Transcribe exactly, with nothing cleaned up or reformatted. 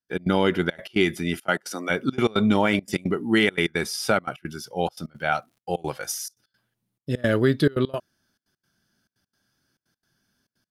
annoyed with our kids and you focus on that little annoying thing, but really there's so much which is awesome about all of us. Yeah, we do a lot.